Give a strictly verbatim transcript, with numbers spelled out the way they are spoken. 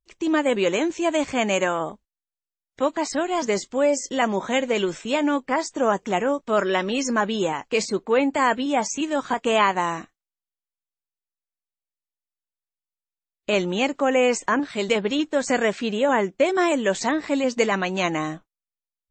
víctima de violencia de género. Pocas horas después, la mujer de Luciano Castro aclaró, por la misma vía, que su cuenta había sido hackeada. El miércoles, Ángel de Brito se refirió al tema en Los Ángeles de la Mañana.